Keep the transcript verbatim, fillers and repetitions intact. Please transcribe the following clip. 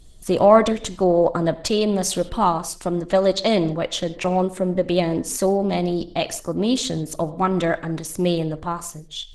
The order to go and obtain this repast from the village inn, which had drawn from Bibiaine so many exclamations of wonder and dismay in the passage.